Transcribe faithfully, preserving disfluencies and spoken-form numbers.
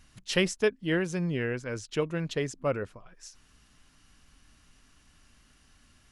Chased it years and years as children chase butterflies.